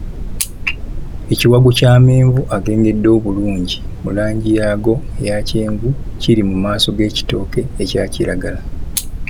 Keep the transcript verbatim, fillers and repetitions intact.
Ekiwagu ky'amenvu agengedde obulungi mu langi yaago eya kyenvu kiri mu maaso g'ekitooke ekya kiragala.